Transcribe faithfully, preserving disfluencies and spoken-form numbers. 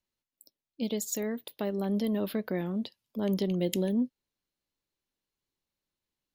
It is served by London Overground, London Midland